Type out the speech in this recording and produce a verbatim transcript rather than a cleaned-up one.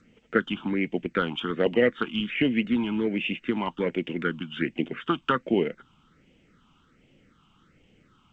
каких мы и попытаемся разобраться, и еще введение новой системы оплаты труда бюджетников. Что это такое?